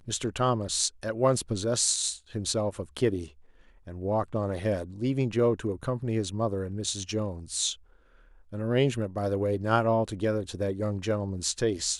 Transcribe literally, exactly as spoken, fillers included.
Mister Thomas at once possessed himself of Kitty and walked on ahead, leaving Joe to accompany his mother and Missus Jones. An arrangement, by the way, not altogether to that young gentleman's taste.